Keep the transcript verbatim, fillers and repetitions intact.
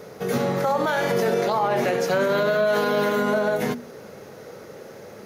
เพราะมันจะคอยแต่เธอ